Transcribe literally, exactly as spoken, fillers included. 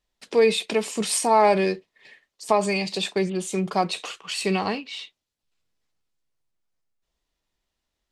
Depois, para forçar, fazem estas coisas assim um bocado desproporcionais.